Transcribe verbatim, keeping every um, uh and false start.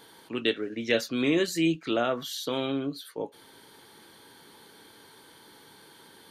included religious music, love songs, folk